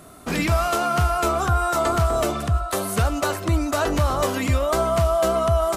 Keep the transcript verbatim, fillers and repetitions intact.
Yo'q, tutsam baxtning barmog'i yo'q.